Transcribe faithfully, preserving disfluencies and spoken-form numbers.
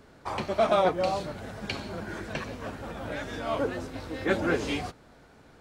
Get ready.